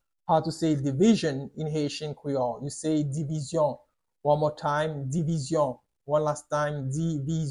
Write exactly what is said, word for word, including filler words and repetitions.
how to say division in Haitian Creole. You say division. One more time, division. One last time, division.